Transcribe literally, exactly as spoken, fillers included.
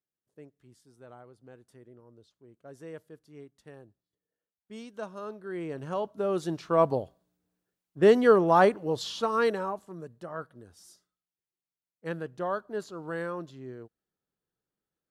think pieces that I was meditating on this week. Isaiah fifty-eight ten. Feed the hungry and help those in trouble. Then your light will shine out from the darkness, and the darkness around you